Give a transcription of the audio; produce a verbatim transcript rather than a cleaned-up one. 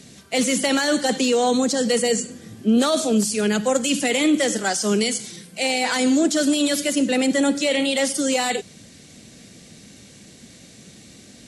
El sistema educativo muchas veces no funciona por diferentes razones. Eh, hay muchos niños que simplemente no quieren ir a estudiar.